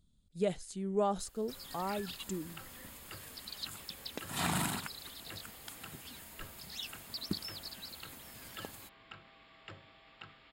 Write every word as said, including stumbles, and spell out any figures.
Yes, you rascal, I do.